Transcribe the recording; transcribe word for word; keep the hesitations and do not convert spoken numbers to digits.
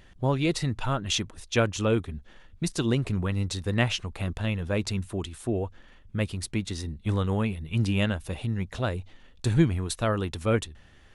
While yet in partnership with Judge Logan, Mister Lincoln went into the national campaign of eighteen forty-four, making speeches in Illinois and Indiana for Henry Clay, to whom he was thoroughly devoted.